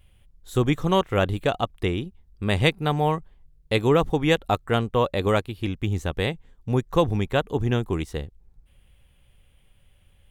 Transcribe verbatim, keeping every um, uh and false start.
ছবিখনত ৰাধিকা আপ্তেই মেহেক নামৰ এগ'ৰাফোবিয়াত আক্ৰান্ত এগৰাকী শিল্পী হিচাপে মুখ্য ভূমিকাত অভিনয় কৰিছে।